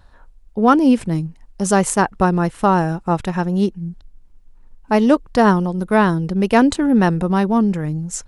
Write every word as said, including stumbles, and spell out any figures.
One evening, as I sat by my fire after having eaten, I looked down on the ground and began to remember my wanderings.